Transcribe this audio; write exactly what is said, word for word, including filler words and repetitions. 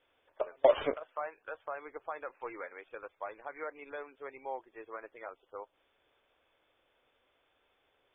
That's fine. That's fine. We can find out for you anyway, so that's fine. Have you had any loans or any mortgages or anything else at all?